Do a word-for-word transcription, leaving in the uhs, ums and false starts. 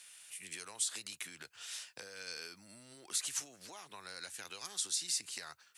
une violence ridicule. Euh, ce qu'il faut voir dans l'affaire de Reims aussi, c'est qu'il y a